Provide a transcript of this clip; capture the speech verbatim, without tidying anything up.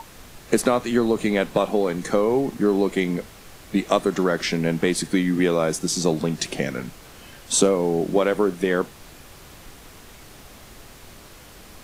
It's not that you're looking at Butthole and Co. You're looking the other direction, and basically you realize this is a linked canon. So whatever their